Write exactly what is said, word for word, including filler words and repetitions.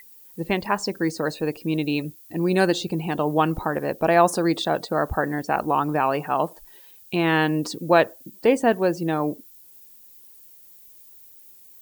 is a fantastic resource for the community. And we know that she can handle one part of it. But I also reached out to our partners at Long Valley Health. And what they said was, you know,